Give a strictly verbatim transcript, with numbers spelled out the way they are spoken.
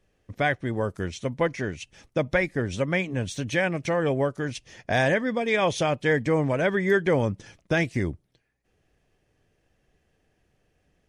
The factory workers, the butchers, the bakers, the maintenance, the janitorial workers, and everybody else out there doing whatever you're doing, thank you.